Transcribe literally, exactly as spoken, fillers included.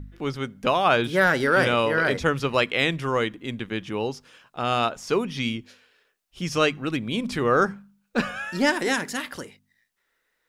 was with Dodge. Yeah, you're right. You know, you're right. In terms of like android individuals, uh, Soji, he's like really mean to her. yeah, yeah, exactly.